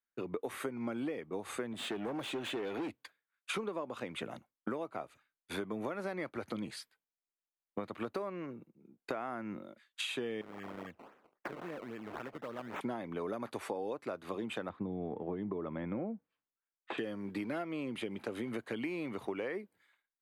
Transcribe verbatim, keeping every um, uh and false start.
באופן מלא, באופן שלא משאיר שארית, שום דבר בחיים שלנו, לא רק אהבה. ובמובן הזה אני אפלטוניסט. זאת אומרת, אפלטון טען ש... לחלק את העולם לשניים, לעולם התופעות, לדברים שאנחנו רואים בעולמנו, שהם דינמיים, שהם מתהווים וקלים וכולי,